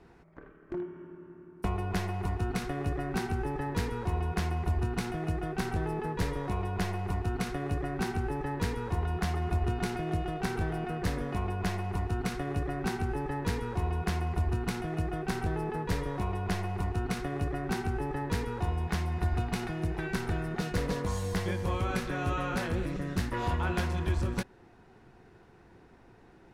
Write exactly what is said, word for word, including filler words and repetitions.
Before I die, I'd like to do something.